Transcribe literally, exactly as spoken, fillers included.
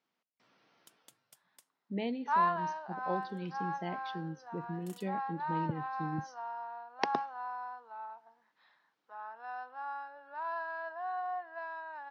Many songs have alternating sections with major and minor keys.